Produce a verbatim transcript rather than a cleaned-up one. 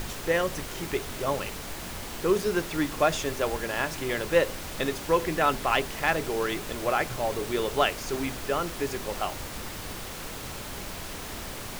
fail to keep it going? Those are the three questions that we're going to ask you here in a bit, and it's broken down by category in what I call the Wheel of Life. So we've done physical health.